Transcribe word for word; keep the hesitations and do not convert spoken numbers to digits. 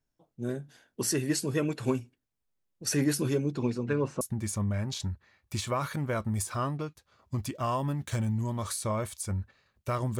né? O serviço no Rio é muito ruim. O serviço no Rio é muito ruim, você não tem noção. Dieser Menschen. Die Schwachen werden misshandelt und die Armen können nur noch seufzen. Darum